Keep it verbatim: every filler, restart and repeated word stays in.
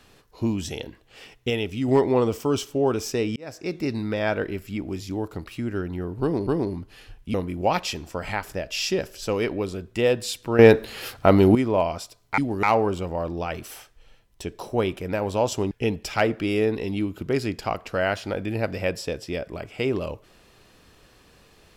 who's in. And if you weren't one of the first four to say yes, it didn't matter if it was your computer in your room, room you're going to be watching for half that shift. So it was a dead sprint. I mean, we lost hours of our life to Quake. And that was also in, in type in, and you could basically talk trash. And I didn't have the headsets yet, like Halo.